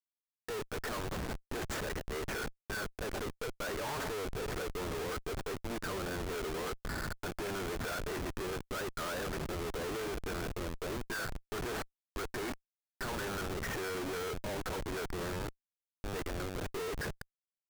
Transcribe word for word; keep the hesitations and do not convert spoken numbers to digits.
they become just second nature. That's it. But I also, if they start going to work, if they keep coming in here to work, at the end of the day, you do it right now every single day. It's been the same thing. We'll just repeat, come in and make sure you're on top of your game, making no mistakes,